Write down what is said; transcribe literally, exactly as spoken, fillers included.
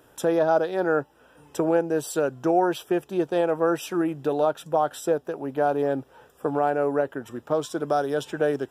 tell you how to enter to win this uh, Doors fiftieth Anniversary Deluxe Box Set that we got in from Rhino Records. We posted about it yesterday. The